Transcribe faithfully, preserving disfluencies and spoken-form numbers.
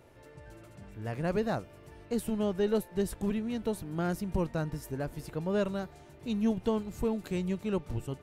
La gravedad es uno de los descubrimientos más importantes de la física moderna y Newton fue un genio que lo puso